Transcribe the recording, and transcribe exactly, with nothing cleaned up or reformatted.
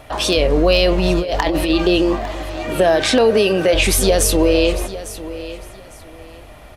here, where we were unveiling the clothing that you see us wear.